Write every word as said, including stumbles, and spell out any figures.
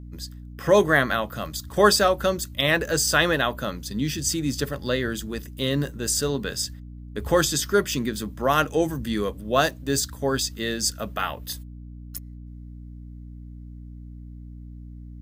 program outcomes, course outcomes, and assignment outcomes. And you should see these different layers within the syllabus. The course description gives a broad overview of what this course is about.